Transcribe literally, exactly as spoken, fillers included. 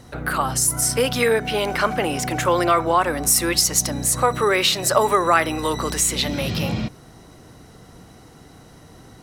Costs. Big European companies controlling our water and sewage systems. Corporations overriding local decision-making.